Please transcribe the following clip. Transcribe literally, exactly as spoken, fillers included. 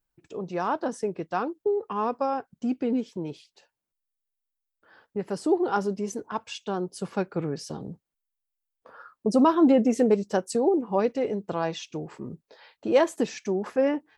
Und ja, das sind Gedanken, aber die bin ich nicht. Wir versuchen also, diesen Abstand zu vergrößern. Und so machen wir diese Meditation heute in drei Stufen. Die erste Stufe